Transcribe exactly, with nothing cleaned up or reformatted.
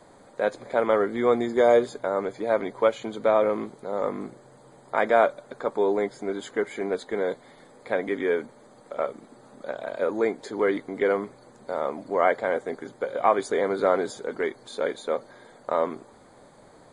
that's kind of my review on these guys. Um, if you have any questions about them, um, I got a couple of links in the description that's going to kind of give you a, a, a link to where you can get them, um, where I kind of think is, obviously Amazon is a great site, so um,